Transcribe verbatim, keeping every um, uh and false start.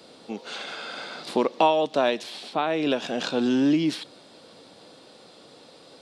voor altijd veilig en geliefd